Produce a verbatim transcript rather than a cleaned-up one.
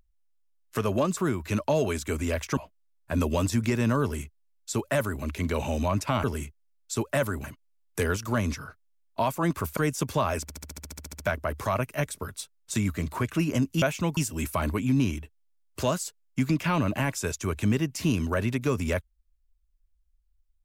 For the ones who can always go the extra, and the ones who get in early so everyone can go home on time. Early, so everyone. There's Grainger, offering preferred supplies backed by product experts so you can quickly and easily find what you need. Plus, you can count on access to a committed team ready to go the extra.